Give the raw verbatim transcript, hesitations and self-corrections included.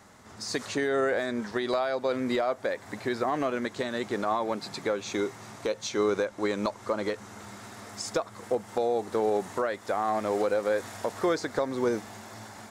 secure and reliable in the outback, because I'm not a mechanic and I wanted to go sure, get sure that we're not going to get stuck or bogged or break down or whatever. Of course it comes with